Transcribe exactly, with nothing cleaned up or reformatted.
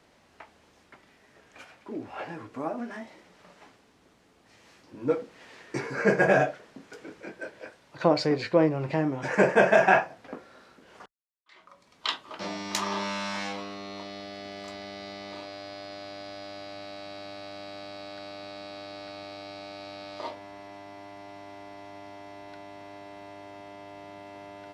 Oeh, dat goed brouwen, hè? No. I can't see the screen on the camera.